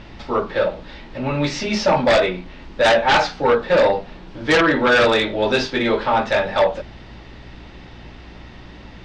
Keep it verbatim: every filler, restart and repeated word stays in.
for a pill. And when we see somebody that asks for a pill, very rarely will this video content help them.